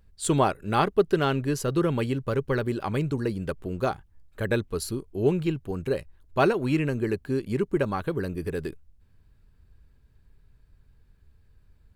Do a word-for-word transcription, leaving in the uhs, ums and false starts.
சுமார் நாற்பத்து நான்கு சதுர மைல் பரப்பளவில் அமைந்துள்ள இந்தப் பூங்கா, கடல் பசு, ஓங்கில் போன்ற பல உயிரினங்களுக்கு இருப்பிடமாக விளங்குகிறது.